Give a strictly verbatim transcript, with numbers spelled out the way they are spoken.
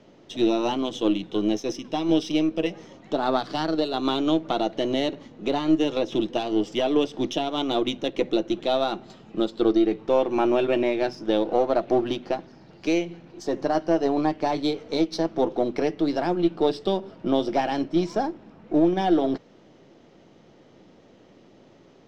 ciudadanos solitos. Necesitamos siempre trabajar de la mano para tener grandes resultados. Ya lo escuchaban ahorita que platicaba nuestro director Manuel Venegas de Obra Pública, que se trata de una calle hecha por concreto hidráulico. Esto nos garantiza una longevidad